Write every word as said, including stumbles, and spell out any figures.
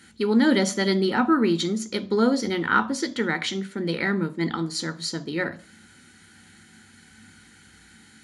You will notice that in the upper regions, it blows in an opposite direction from the air movement on the surface of the Earth.